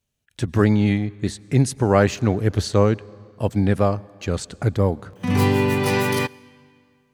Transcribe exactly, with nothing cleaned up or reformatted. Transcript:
to bring you this inspirational episode of Never Just a Dog.